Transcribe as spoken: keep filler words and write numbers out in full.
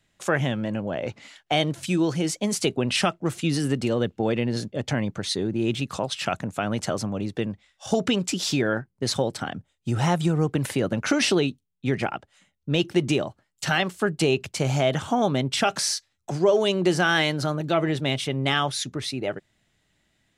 for him in a way and fuel his instinct. When Chuck refuses the deal that Boyd and his attorney pursue, the A G calls Chuck and finally tells him what he's been hoping to hear this whole time. You have your open field and crucially, your job. Make the deal. Time for Dake to head home. And Chuck's growing designs on the governor's mansion now supersede everything.